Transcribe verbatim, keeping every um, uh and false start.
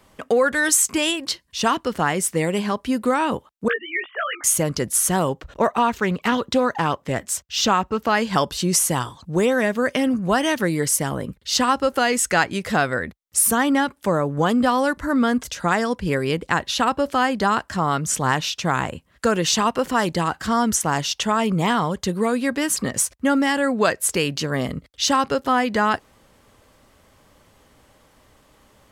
Orders stage? Shopify's there to help you grow. Whether you're selling scented soap or offering outdoor outfits, Shopify helps you sell. Wherever and whatever you're selling, Shopify's got you covered. Sign up for a one dollar per month trial period at shopify.com slash try. Go to shopify.com slash try now to grow your business, no matter what stage you're in. Shopify dot com